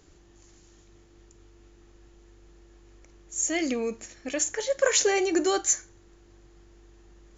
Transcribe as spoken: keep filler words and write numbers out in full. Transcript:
салют расскажи пошлый анекдот